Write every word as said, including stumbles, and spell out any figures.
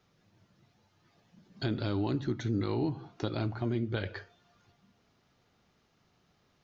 And I want you to know that I'm coming back.